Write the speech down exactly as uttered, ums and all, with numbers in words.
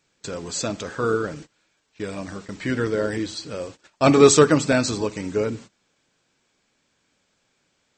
uh, was sent to her, and she had it on her computer there. He's, uh, under the circumstances, looking good.